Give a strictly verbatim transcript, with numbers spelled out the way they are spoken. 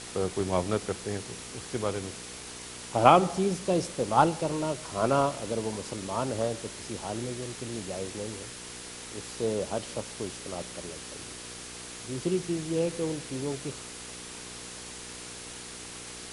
कोई मुआवनत करते हैं तो उसके बारे में? हराम चीज़ का इस्तेमाल करना, खाना, अगर वो मुसलमान हैं तो किसी हाल में भी उनके लिए जायज़ नहीं है, उससे हर शख्स को इज्तनाब करना चाहिए। दूसरी चीज़ ये है कि उन चीज़ों की